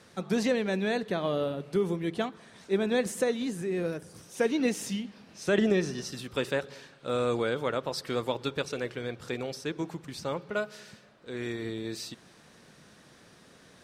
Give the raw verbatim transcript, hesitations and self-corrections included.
Un deuxième Emmanuel, car euh, deux vaut mieux qu'un. Emmanuel Salise et euh, Salinesi. Salinesi, si tu préfères. Euh, ouais, voilà, parce qu'avoir deux personnes avec le même prénom, c'est beaucoup plus simple. Et si...